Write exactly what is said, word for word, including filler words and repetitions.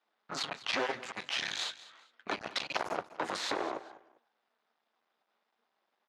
as with giant riches, like the teeth of a saw.